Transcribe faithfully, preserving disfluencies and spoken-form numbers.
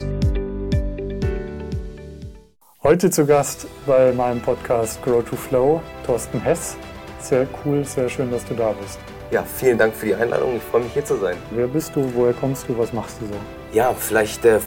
Heute zu Gast bei meinem Podcast Grow to Flow, Thorsten Hess. Sehr cool, sehr schön, dass du da bist. Ja, vielen Dank für die Einladung. Ich freue mich, hier zu sein. Wer bist du? Woher kommst du? Was machst du so? Ja, vielleicht äh,